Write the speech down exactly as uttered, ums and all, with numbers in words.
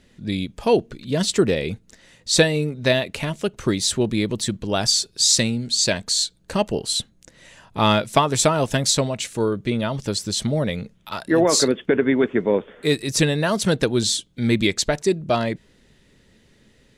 the Pope yesterday saying that Catholic priests will be able to bless same-sex couples. Uh, Father Seil, thanks so much for being on with us this morning. Uh, You're welcome. It's good to be with you both. It, it's an announcement that was maybe expected by